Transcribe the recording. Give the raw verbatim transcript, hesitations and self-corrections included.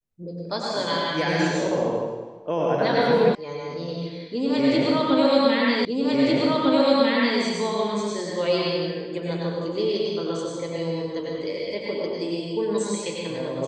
بتأثّر على الناس. آه، أنا أنا في يعني إيه، يعني هاتيه بالراحة يقعد معانا يعني هاتيه بالراحة يقعد معانا أسبوع ونُص، أسبوعين، جبنة تركي، ليه تخلّصه في كام يوم؟ أنت بت تاكل قد إيه؟ كُل نُص حتّة ما تاكلش